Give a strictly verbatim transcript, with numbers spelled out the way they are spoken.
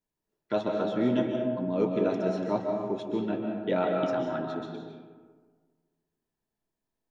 kasvatas Üünep oma õpilastes rahvustunnet ja isamaanisust.